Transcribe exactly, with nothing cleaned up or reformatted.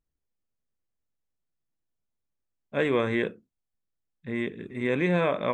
ايوه، هي هي هي ليها